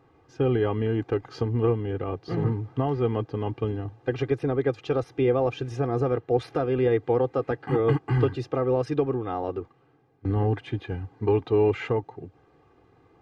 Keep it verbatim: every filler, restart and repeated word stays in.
Celý a milý, tak som veľmi rád. Som, uh-huh. Naozaj ma to naplňa. Takže keď si napríklad včera spieval a všetci sa na záver postavili, aj porota, tak to ti spravilo asi dobrú náladu. No určite. Bol to šok.